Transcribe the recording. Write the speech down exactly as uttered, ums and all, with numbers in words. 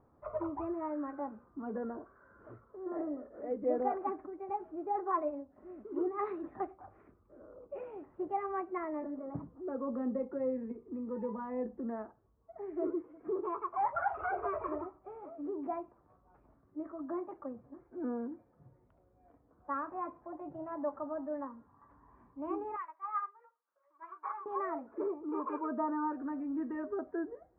chicken కాదు mutton mutton chicken కట్టుకుంటే పిచ్చోడు పాడేడు చికెన్ మటన్ అని అడుగుతున్నా నాకు ఒక గంట ఎక్కువ అయింది నేను కొద్దిగా బాగా ఎడుతున్నా నీకు ఒక గంట ఎక్కువ ఇస్తున్నా తాత చచ్చిపోతే తినా దొక్కబొద్దు నేను తినాలి దొక్కబొద్దు అనే వరకు నాకు ఇంకే టేస్ట్ వస్తుంది